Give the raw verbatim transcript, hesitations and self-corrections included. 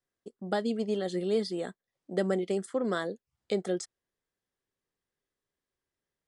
va dividir l'església, de manera informal, entre els seus membres.